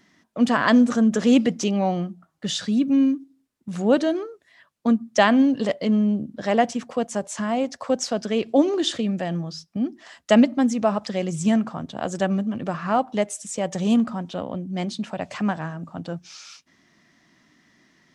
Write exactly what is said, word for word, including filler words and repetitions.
unter anderen Drehbedingungen geschrieben wurden und dann in relativ kurzer Zeit, kurz vor Dreh, umgeschrieben werden mussten, damit man sie überhaupt realisieren konnte. Also damit man überhaupt letztes Jahr drehen konnte und Menschen vor der Kamera haben konnte.